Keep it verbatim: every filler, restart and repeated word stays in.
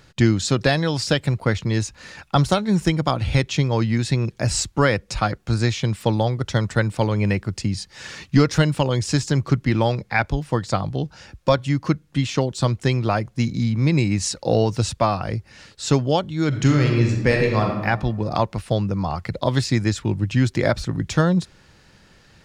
do. So Daniel's second question is, I'm starting to think about hedging or using a spread type position for longer term trend following in equities. Your trend following system could be long Apple, for example, but you could be short something like the E-minis or the S P Y. So what you're doing is betting on Apple will outperform the market. Obviously, this will reduce the absolute returns,